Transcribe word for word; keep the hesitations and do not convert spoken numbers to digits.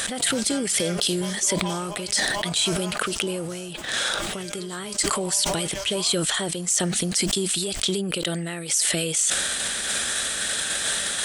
"That will do, thank you," said Margaret, and she went quickly away, while the light caused by the pleasure of having something to give yet lingered on Mary's face.